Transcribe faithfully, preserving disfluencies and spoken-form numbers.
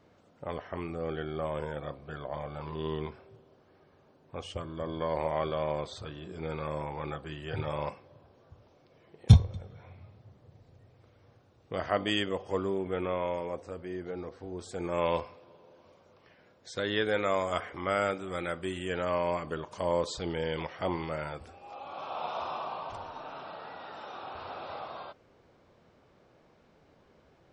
الحمد لله رب العالمين وصلى الله على سيدنا ونبينا وحبيب قلوبنا وطبيب نفوسنا سيدنا أحمد ونبينا أبي القاسم محمد